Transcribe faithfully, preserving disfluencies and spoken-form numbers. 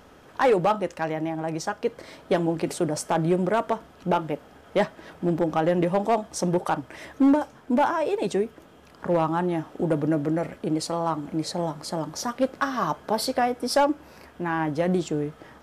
Ayo bangkit kalian yang lagi sakit, yang mungkin sudah stadium berapa, bangkit ya. Mumpung kalian di Hong Kong, sembuhkan. Mbak, Mbak A ini cuy, ruangannya udah bener-bener ini selang, ini selang, selang. Sakit apa sih Kak Etisam? Nah jadi cuy,